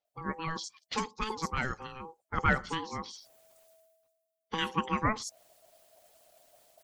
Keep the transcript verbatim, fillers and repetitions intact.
there was two things about him, about Jesus. Do you think it was?